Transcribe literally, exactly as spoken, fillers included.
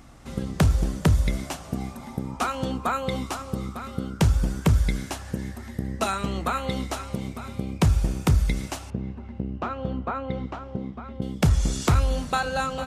Bang bang bang bang bang bang bang bang bang bang bang bang balang